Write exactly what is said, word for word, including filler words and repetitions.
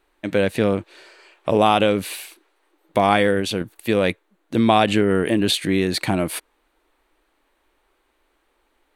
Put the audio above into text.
but I feel a lot of buyers or feel like the modular industry is kind of